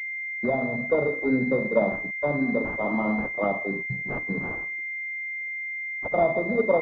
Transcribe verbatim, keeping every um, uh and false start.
yang terintegrasikan bersama strategi bisnis. Strategi